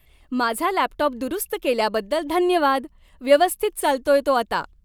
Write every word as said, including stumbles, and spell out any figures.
माझा लॅपटॉप दुरुस्त केल्याबद्दल धन्यवाद. व्यवस्थित चालतोय तो आता.